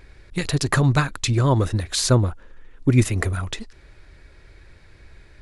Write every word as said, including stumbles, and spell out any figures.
Get her to come back to Yarmouth next summer. What do you think about it?